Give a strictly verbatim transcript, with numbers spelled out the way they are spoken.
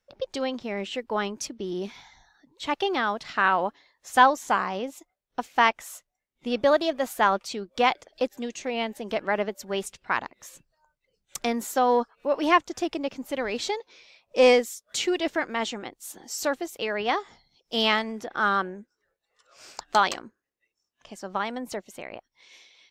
what you'll be doing here is you're going to be checking out how cell size affects the ability of the cell to get its nutrients and get rid of its waste products. And so what we have to take into consideration is two different measurements, surface area and um, volume. Okay, so volume and surface area.